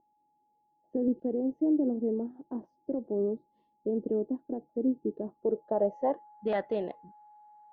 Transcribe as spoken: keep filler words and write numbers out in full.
Se diferencian de los demás artrópodos, entre otras características, por carecer de antenas.